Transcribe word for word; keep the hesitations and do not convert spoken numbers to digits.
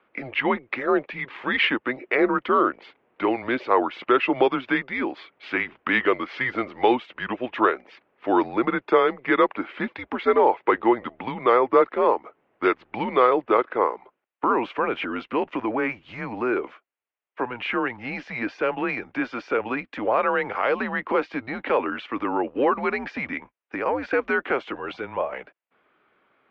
Enjoy guaranteed free shipping and returns. Don't miss our special Mother's Day deals. Save big on the season's most beautiful trends. For a limited time, get up to fifty percent off by going to Blue Nile dot com. That's Blue Nile dot com. Burroughs Furniture is built for the way you live. From ensuring easy assembly and disassembly to honoring highly requested new colors for their award-winning seating, they always have their customers in mind.